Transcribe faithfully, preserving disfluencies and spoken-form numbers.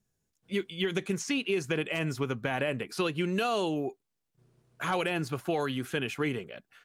you, you're the conceit is that it ends with a bad ending. So like you know how it ends before you finish reading it.